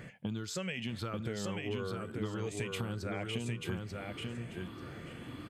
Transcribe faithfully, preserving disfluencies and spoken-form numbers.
And there's some agents out there, some agents out there, the real estate transaction, the real estate transaction.